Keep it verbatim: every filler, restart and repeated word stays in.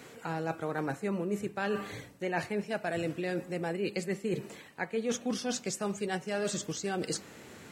a la programación municipal de la Agencia para el Empleo de Madrid, es decir, aquellos cursos que están financiados exclusivamente